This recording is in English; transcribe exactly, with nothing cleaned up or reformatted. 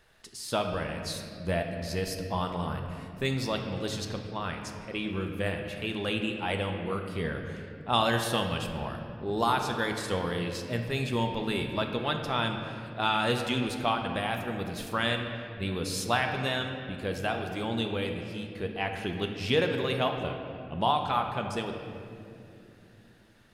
subreddits that exist online. Things like malicious compliance, petty revenge, hey lady, I don't work here. Oh, there's so much more. Lots of great stories and things you won't believe. Like the one time uh, this dude was caught in a bathroom with his friend and he was slapping them because that was the only way that he could actually legitimately help them. A mall cop comes in with